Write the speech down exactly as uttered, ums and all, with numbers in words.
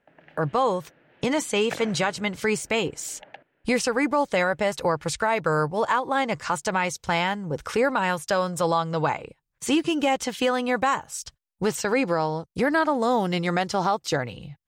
or both, in a safe and judgment-free space. Your Cerebral therapist or prescriber will outline a customized plan with clear milestones along the way, so you can get to feeling your best. With Cerebral, you're not alone in your mental health journey.